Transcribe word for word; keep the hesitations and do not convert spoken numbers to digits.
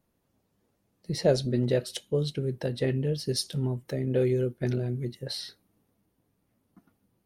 This has been juxtaposed with the gendered system of the Indo-European languages.